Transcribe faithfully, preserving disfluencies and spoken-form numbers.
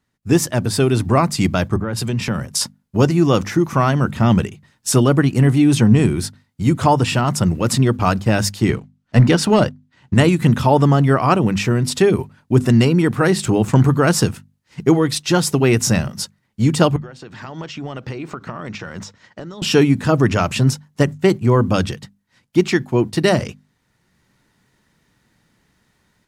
This episode is brought to you by Progressive Insurance. Whether you love true crime or comedy, celebrity interviews or news, you call the shots on what's in your podcast queue. And guess what? Now you can call them on your auto insurance too with the Name Your Price tool from Progressive. It works just the way it sounds. You tell Progressive how much you want to pay for car insurance, and they'll show you coverage options that fit your budget. Get your quote today.